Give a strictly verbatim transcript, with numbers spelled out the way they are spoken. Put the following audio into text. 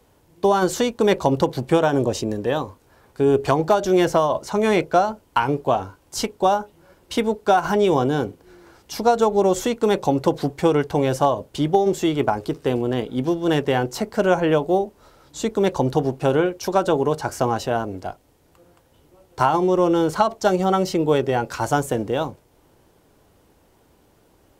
또한 수익금액 검토 부표라는 것이 있는데요. 그 병가 중에서 성형외과, 안과, 치과, 피부과, 한의원은 추가적으로 수익금액 검토 부표를 통해서 비보험 수익이 많기 때문에 이 부분에 대한 체크를 하려고 수익금액 검토 부표를 추가적으로 작성하셔야 합니다. 다음으로는 사업장 현황 신고에 대한 가산세인데요.